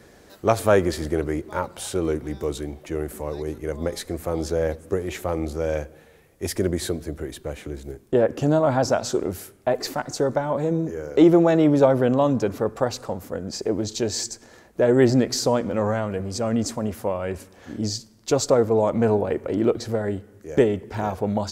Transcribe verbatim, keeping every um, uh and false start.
Las Vegas is going to be absolutely buzzing during fight week. You have Mexican fans there, British fans there. It's going to be something pretty special, isn't it? Yeah, Canelo has that sort of X factor about him. Yeah. Even when he was over in London for a press conference, it was just, there is an excitement around him. He's only twenty-five. He's just over like middleweight, but he looks very yeah. big, powerful, muscular.